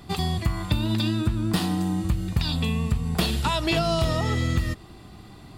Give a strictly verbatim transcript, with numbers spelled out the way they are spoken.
I'm yours.